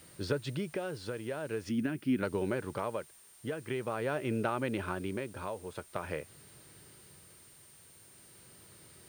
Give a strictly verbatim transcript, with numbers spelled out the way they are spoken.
زچگی کا ذریعہ رزینہ کی رگوں میں رکاوٹ یا گریوا یا اندام نہانی میں گھاؤ ہو سکتا ہے۔